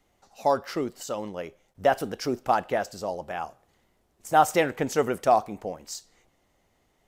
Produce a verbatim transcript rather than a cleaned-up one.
hard truths only. That's what the Truth Podcast is all about. It's not standard conservative talking points.